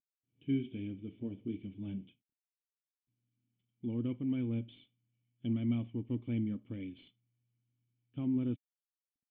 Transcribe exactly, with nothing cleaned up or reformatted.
Tuesday of the fourth week of Lent. Lord, open my lips, and my mouth will proclaim your praise. Come, let us